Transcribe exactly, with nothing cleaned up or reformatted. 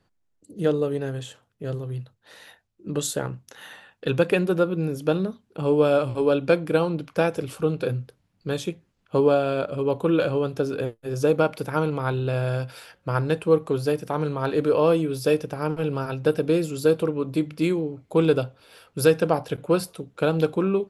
يلا بينا يا باشا، يلا بينا. بص يا عم، الباك اند ده بالنسبة لنا هو هو الباك جراوند بتاعت الفرونت اند. ماشي. هو هو كل هو انت ز- ازاي بقى بتتعامل مع ال مع النتورك، وازاي تتعامل مع الاي بي اي، وازاي تتعامل مع الداتابيز، وازاي تربط دي بدي وكل ده، وازاي تبعت ريكوست والكلام ده كله.